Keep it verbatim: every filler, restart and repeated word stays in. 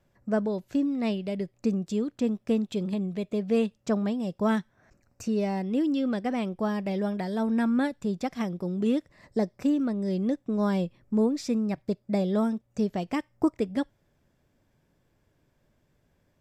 và bộ phim này đã được trình chiếu trên kênh truyền hình vê tê vê trong mấy ngày qua. Thì à, nếu như mà các bạn qua Đài Loan đã lâu năm á, thì chắc hẳn cũng biết là khi mà người nước ngoài muốn xin nhập tịch Đài Loan thì phải cắt quốc tịch gốc.